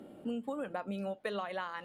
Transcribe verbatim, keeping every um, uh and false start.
มึงพูดเหมือนแบบมีงบเป็นร้อยล้าน